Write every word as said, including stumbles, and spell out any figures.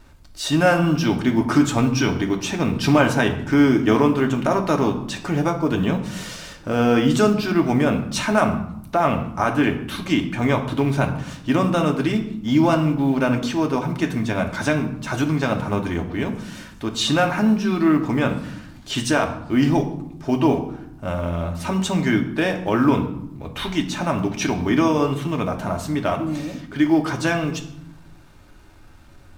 지난주 그리고 그 전주 그리고 최근 주말 사이 그 여론들을 좀 따로따로 체크를 해봤거든요. 어, 이전 주를 보면 차남, 땅, 아들, 투기, 병역, 부동산 이런 단어들이 이완구라는 키워드와 함께 등장한 가장 자주 등장한 단어들이었고요. 또 지난 한 주를 보면 기자, 의혹, 보도, 어, 삼청교육대, 언론, 뭐 투기, 차남, 녹취록 뭐 이런 순으로 나타났습니다. 네. 그리고 가장